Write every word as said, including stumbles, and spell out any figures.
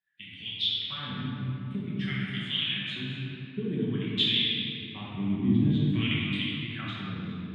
The importance of planning, keeping track of your finances, building a winning team, marketing your business, and finding continual customers.